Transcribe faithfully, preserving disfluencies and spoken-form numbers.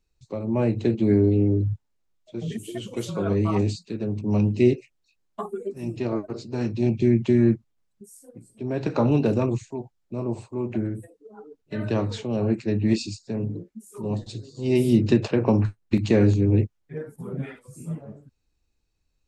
Parlement était de, c'est c'est- c'est ce que je travaillais hier, c'était d'implémenter, l'interaction- de, de, de, de mettre Camunda dans le flow, dans le flow de l'interaction avec les deux systèmes. Donc, ce qui était très compliqué à gérer.